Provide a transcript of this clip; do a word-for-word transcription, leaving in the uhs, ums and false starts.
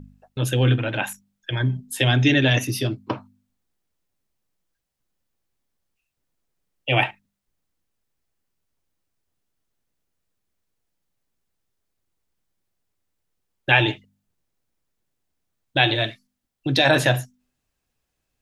No se vuelve para atrás. Se, man- se mantiene la decisión. Y bueno, dale, dale, dale. Muchas gracias.